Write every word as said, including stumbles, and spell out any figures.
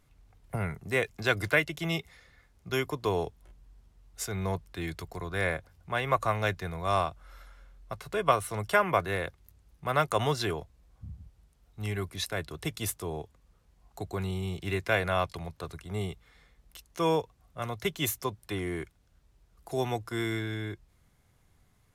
うん、でじゃあ具体的にどういうことをすんのっていうところで、まあ、今考えてるのが、まあ、例えばそのキャンバで、まあ、なんか文字を入力したいと、テキストをここに入れたいなと思った時に、きっとあのテキストっていう項目